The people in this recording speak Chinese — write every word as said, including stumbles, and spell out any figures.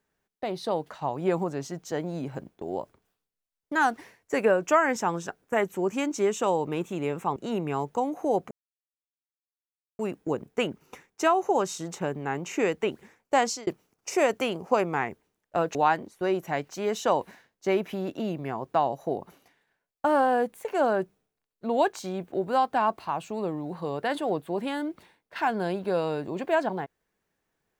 备受考验或者是争议很多。那这个庄人祥在昨天接受媒体联访，疫苗供货不不稳定，交货时程难确定，但是确定会买呃完，所以才接受这一批疫苗到货。呃，这个逻辑我不知道大家爬梳的如何，但是我昨天看了一个，我就不要讲哪，